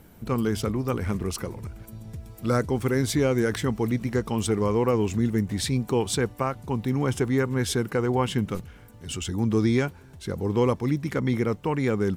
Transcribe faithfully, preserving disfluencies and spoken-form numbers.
Le saluda Alejandro Escalona. La Conferencia de Acción Política Conservadora dos mil veinticinco, C E P A C, continúa este viernes cerca de Washington. En su segundo día, se abordó la política migratoria del